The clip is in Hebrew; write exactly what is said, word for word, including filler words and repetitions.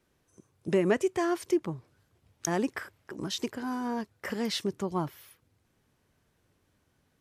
באמת התאהבתי בו. היה לי מה שנקרא קרש מטורף.